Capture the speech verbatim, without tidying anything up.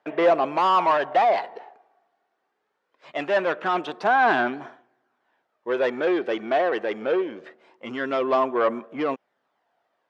being a mom or a dad. And then there comes a time where they move, they marry, they move, and you're no longer a, you don't